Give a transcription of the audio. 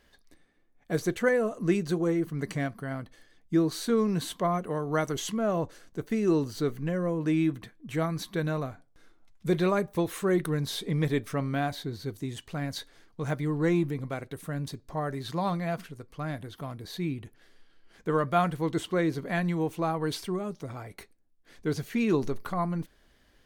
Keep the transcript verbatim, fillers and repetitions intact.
As the trail leads away from the campground, you'll soon spot, or rather smell, the fields of narrow-leaved Johnstonella. The delightful fragrance emitted from masses of these plants will have you raving about it to friends at parties long after the plant has gone to seed. There are bountiful displays of annual flowers throughout the hike. There's a field of common